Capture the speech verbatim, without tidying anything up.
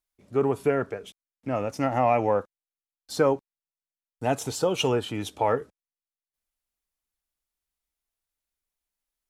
go to a therapist. No, that's not how I work. So that's the social issues part.